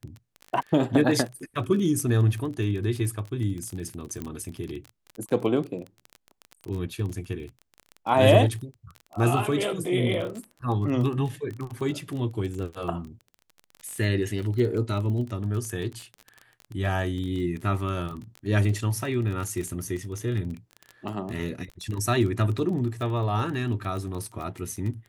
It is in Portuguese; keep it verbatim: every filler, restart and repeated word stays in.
E eu deixei escapulir isso, né? Eu não te contei. Eu deixei escapulir isso nesse final de semana sem querer. Escapuliu o quê? Pô, eu te amo sem querer. Ah, Mas eu é? vou te contar. Mas não Ai, foi tipo meu assim. Deus. Calma, Hum. não, não foi, não foi tipo uma coisa um, séria, assim. É porque eu tava montando meu set. E aí tava. E a gente não saiu, né, na sexta. Não sei se você lembra. Aham. É, a gente não saiu. E tava todo mundo que tava lá, né? No caso, nós quatro, assim.